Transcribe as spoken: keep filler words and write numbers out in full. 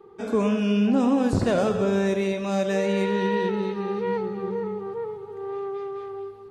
കുന്നു ശബരിമലയിൽ